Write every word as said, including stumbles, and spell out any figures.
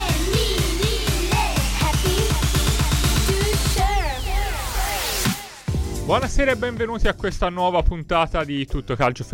Buonasera e benvenuti a questa nuova puntata di Tutto Calcio